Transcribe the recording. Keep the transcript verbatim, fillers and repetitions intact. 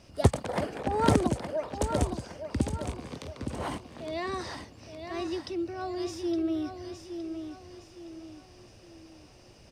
Ja. Yeah. Guys, you can probably see me.